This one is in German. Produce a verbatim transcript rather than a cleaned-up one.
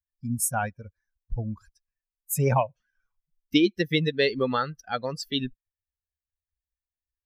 insider punkt c h. Dort findet man im Moment auch ganz viele